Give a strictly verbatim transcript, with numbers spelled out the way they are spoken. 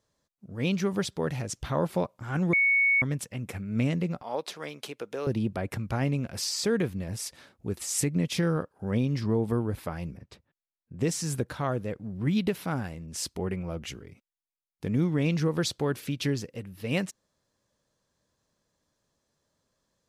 Range Rover Sport has powerful on-road performance and commanding all-terrain capability by combining assertiveness with signature Range Rover refinement. This is the car that redefines sporting luxury. The new Range Rover Sport features advanced